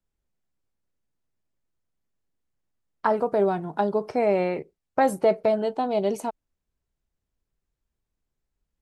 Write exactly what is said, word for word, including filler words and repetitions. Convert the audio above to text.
Algo peruano, algo que pues depende también el sabor.